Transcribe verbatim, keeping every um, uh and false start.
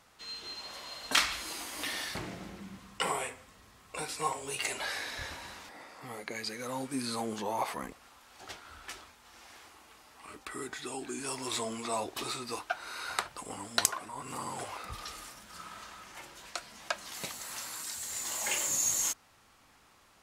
Alright, that's not leaking. Alright guys, I got all these zones off, right? I purged all these other zones out. This is the, the one I'm working on now.